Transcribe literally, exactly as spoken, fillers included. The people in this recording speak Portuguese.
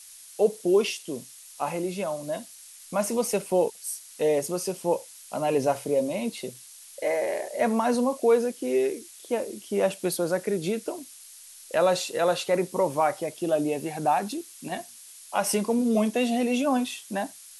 oposto à religião, né? Mas se você for, é, se você for analisar friamente, é, é mais uma coisa que, que, que as pessoas acreditam, elas, elas querem provar que aquilo ali é verdade, né? Assim como muitas religiões, né?